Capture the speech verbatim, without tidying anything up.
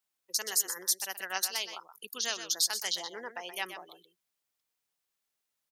amb les mans per a treure'ls l'aigua i poseu-los a saltejar en una paella amb oli.